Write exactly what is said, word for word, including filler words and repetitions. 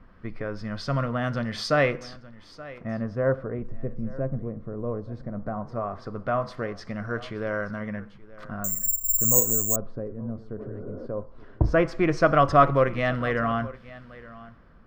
Because, you know, someone who lands on your site and is there for eight to fifteen seconds waiting for a load is just going to bounce off. So the bounce rate's going to hurt you there, and they're going to um, demote your website in those search rankings. So site speed is something I'll talk about again later on.